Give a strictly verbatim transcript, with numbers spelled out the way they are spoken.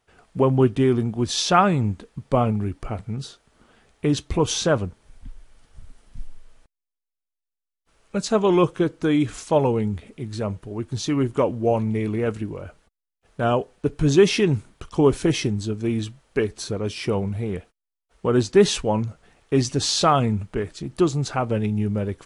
when we're dealing with signed binary patterns is plus seven. Let's have a look at the following example. We can see we've got one nearly everywhere. Now, the position coefficients of these bits are as shown here, whereas this one is the sign bit. It doesn't have any numeric